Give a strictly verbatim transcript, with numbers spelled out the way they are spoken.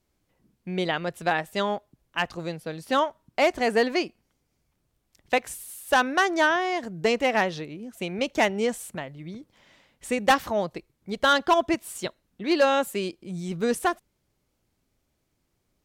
Mais la motivation à trouver une solution est très élevée. Fait que sa manière d'interagir, ses mécanismes à lui, c'est d'affronter. Il est en compétition. Lui, là, c'est, il veut ça.